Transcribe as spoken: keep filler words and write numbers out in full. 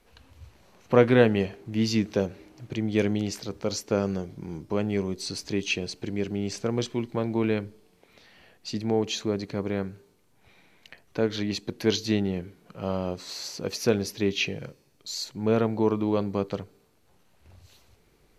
В программе визита премьер-министра Татарстана планируется встреча с премьер-министром Республики Монголия седьмого числа декабря. Также есть подтверждение о официальной встрече с мэром города Улан-Батор.